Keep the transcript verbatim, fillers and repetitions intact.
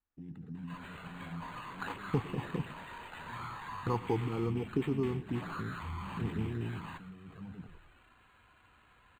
Troppo bello, mi è piaciuto tantissimo. Mm-mm.